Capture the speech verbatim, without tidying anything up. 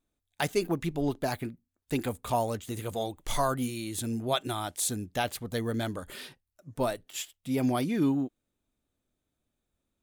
I think when people look back and think of college, they think of all parties and whatnots, and that's what they remember. But D M Y U